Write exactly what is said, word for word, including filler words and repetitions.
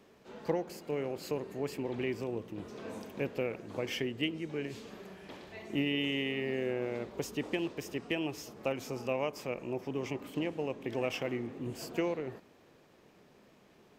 Крок стоил сорок восемь рублей золотом. Это большие деньги были. И постепенно-постепенно стали создаваться, но художников не было, приглашали мастеры.